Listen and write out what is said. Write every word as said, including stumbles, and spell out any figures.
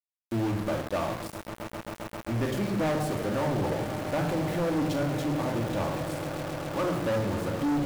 ruled by dogs. In the three dogs of the Nongo, Duck and Curly joined two other dogs. One of them was a big